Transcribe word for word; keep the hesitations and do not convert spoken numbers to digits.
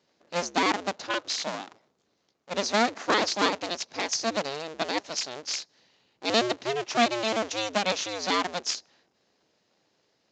is that of the topsoil. It is very Christ-like in its passivity and beneficence, and in the penetrating energy that issues out of its